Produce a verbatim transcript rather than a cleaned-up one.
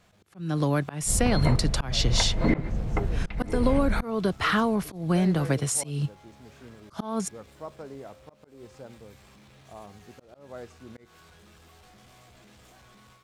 from the Lord by sailing to Tarshish. But the Lord hurled a powerful wind over the sea, caused were properly are properly assembled, um, because otherwise you make